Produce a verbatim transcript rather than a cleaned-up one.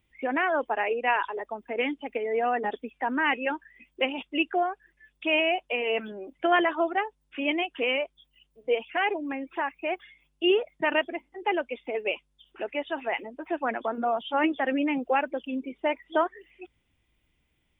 emocionado para ir a, a la conferencia que dio el artista Mario, les explicó que eh, todas las obras tienen que dejar un mensaje y se representa lo que se ve, lo que ellos ven. Entonces, bueno, cuando yo intervine en cuarto, quinto y sexto,